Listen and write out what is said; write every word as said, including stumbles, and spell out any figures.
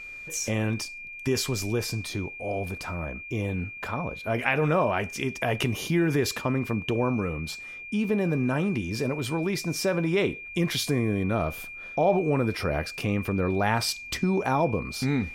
And this was listened to all the time in college. I, I don't know. I it, I can hear this coming from dorm rooms, even in the nineties, and it was released in seventy-eight. Interestingly enough, all but one of the tracks came from their last two albums. Mm.